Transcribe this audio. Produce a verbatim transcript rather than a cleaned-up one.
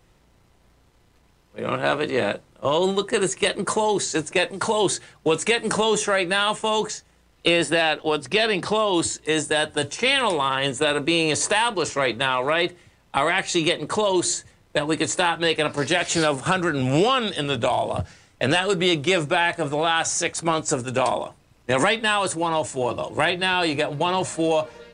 We don't have it yet. Oh, look at it. It's getting close. It's getting close. What's getting close right now, folks, is that what's getting close is that the channel lines that are being established right now, right, are actually getting close that we could start making a projection of one hundred and one in the dollar. And that would be a give back of the last six months of the dollar. Now, right now it's one oh four, though. Right now you got one oh four.